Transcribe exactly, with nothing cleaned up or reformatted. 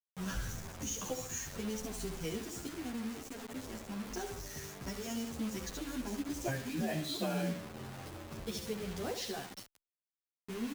macht mich auch, wenn es noch so hält, deswegen, wenn man das ja wirklich erst macht das, weil wir ja jetzt nur sechs Stunden haben, weil du bist ja okay. Ich bin in Deutschland. Hm?